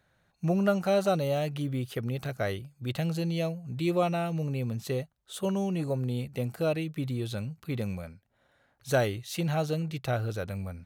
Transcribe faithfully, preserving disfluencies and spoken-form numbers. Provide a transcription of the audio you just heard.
मुंदांखा जानाया गिबि खेबनि थाखाय बिथांजोनियाव "दीवाना" मुंनि मोनसे सनू निगमनि देंखोआरि वीडियोजों फैदोंमोन, जाय सिन्हाजों दिथा होजादोंमोन।